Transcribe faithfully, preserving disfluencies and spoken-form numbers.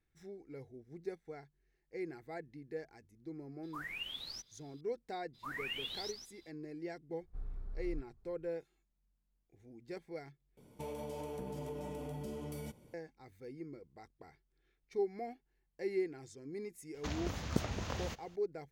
ʋu le hoʋudzeƒea eye nava ɖi ɖe adidomemɔnu. Zɔ ɖo ta dziɖegbekaɖiti enelia gbɔ eye natɔ ɖe ʋudzeƒea. Ave yi me bakpa tso mɔ eye nazɔ miniti ewo kpɔ aboda